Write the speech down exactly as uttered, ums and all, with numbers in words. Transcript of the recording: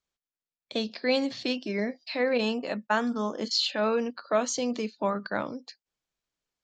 A green figure carrying a bundle is shown crossing the foreground.